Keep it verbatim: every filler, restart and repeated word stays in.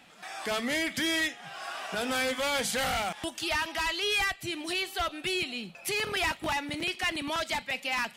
Kamiti na Naivasha. Ukiangalia timu hizo mbili, timu ya kuaminika ni moja peke yake.